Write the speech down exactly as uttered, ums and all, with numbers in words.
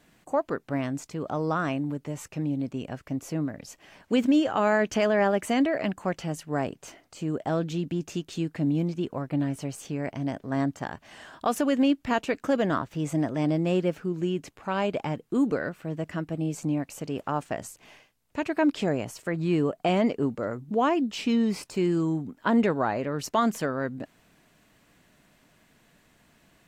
corporate brands to align with this community of consumers. With me are Taylor Alexander and Cortez Wright, two L G B T Q community organizers here in Atlanta. Also with me, Patrick Klibanoff. He's an Atlanta native who leads Pride at Uber for the company's New York City office. Patrick, I'm curious, for you and Uber, why choose to underwrite or sponsor or